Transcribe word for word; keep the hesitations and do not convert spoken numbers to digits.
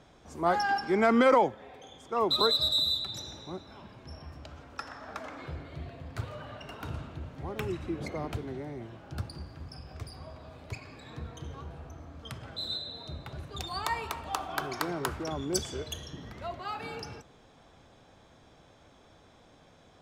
Mike, get in that middle. Let's go, break. What? Why do we keep stopping the game? Oh, damn, if y'all miss it.